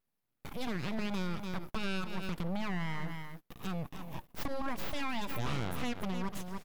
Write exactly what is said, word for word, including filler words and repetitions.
you know, I'm in a, a bar with like a mirror, and full of serious things happening, which